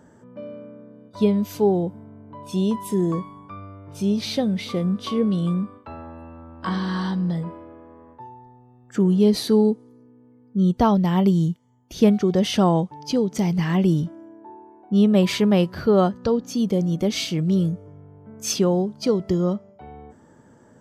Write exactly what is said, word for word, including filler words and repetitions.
因父及子及圣神之名，阿们。主耶稣，你到哪里，天主的手就在哪里。你每时每刻都记得你的使命，求就得。